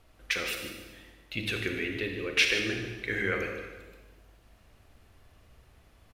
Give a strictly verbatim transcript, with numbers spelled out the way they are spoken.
die zur Gemeinde Nordstetten gehören.